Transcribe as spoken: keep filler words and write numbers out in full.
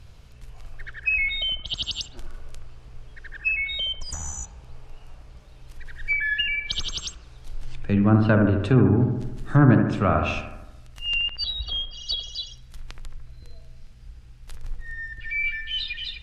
Page one seventy-two, hermit thrush.